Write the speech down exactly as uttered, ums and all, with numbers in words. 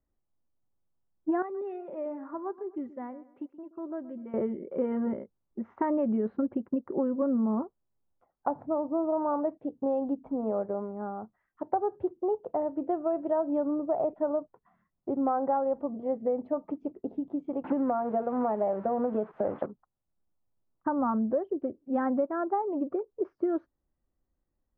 Yani e, hava da güzel, piknik olabilir. E, sen ne diyorsun? Piknik uygun mu? Aslında uzun zamandır pikniğe gitmiyorum ya. Hatta bu piknik e, bir de böyle biraz yanımıza et alıp bir mangal yapabiliriz. Benim çok küçük iki kişilik bir mangalım var evde. Onu getiririm. Tamamdır. Be- Yani beraber mi gidelim istiyorsun?